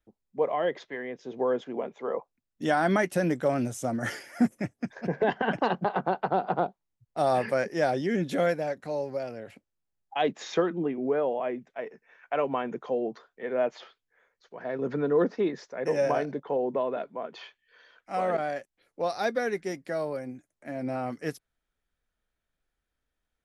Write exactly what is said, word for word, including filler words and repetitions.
what our experiences were as we went through. Yeah, I might tend to go in the summer. uh, but yeah, you enjoy that cold weather. I certainly will. I I, I don't mind the cold. That's, that's why I live in the Northeast. I don't yeah. mind the cold all that much. All but... right. Well, I better get going. And um, it's